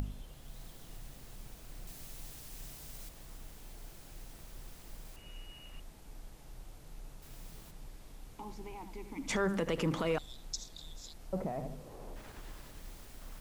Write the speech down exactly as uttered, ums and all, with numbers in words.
Oh, so they have different turf that they can play on. Okay.